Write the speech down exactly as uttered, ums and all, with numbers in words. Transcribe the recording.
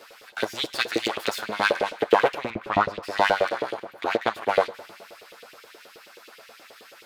Also nicht tatsächlich auf das Phänomen der Bedeutung quasi dieser Wahlkampfblatt